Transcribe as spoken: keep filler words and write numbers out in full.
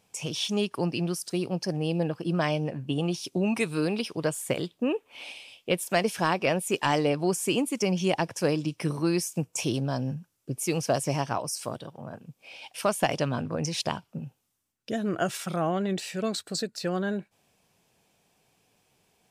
Technik- und Industrieunternehmen noch immer ein wenig ungewöhnlich oder selten. Jetzt meine Frage an Sie alle. Wo sehen Sie denn hier aktuell die größten Themen bzw. Herausforderungen? Frau Seidermann, wollen Sie starten? Gern. Frauen in Führungspositionen.